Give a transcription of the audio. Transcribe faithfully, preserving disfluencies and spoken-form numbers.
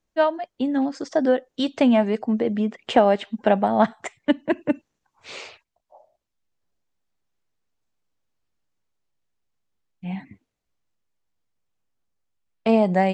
calma e não assustador. E tem a ver com bebida, que é ótimo pra balada. É. É, daí